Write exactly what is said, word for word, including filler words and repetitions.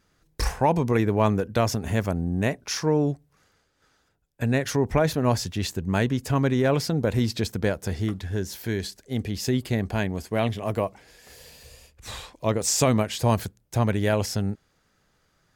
probably the one that doesn't have a natural a natural replacement. I suggested maybe Tamati Ellison, but he's just about to head his first N P C campaign with Wellington. I got I got so much time for Tamati Ellison.